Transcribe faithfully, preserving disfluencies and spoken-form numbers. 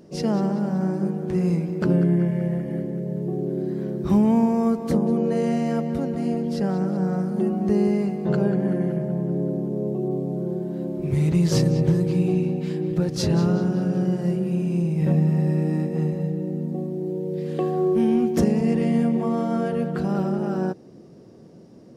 चांद कर हो तूने अपने चांद कर मेरी जिंदगी बचाई है। तेरे मार खा